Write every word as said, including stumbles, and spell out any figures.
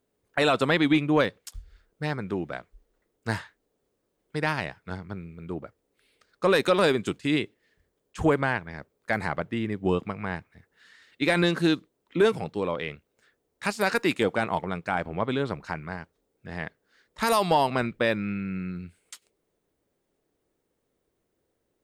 ไอ้เราจะไม่ไปวิ่งด้วยแม่มันดูแบบนะไม่ได้อะนะมันมันดูแบบก็เลยก็เลยเป็นจุดที่ช่วยมากนะครับการหาบัดดี้นี่เวิร์กมากๆนะอีกอันนึงคือเรื่องของตัวเราเองทัศนคติเกี่ยวกับการออกกำลังกายผมว่าเป็นเรื่องสำคัญมากนะฮะถ้าเรามองมันเป็น